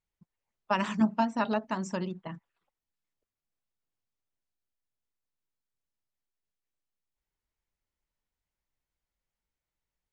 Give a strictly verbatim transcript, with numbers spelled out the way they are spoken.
para no pasarla tan solita.